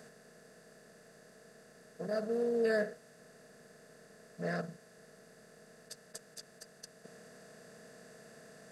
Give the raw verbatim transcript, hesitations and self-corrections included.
يا ابويا يا